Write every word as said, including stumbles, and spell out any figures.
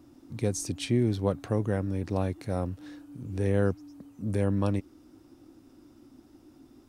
gets to choose what program they'd like um, their their money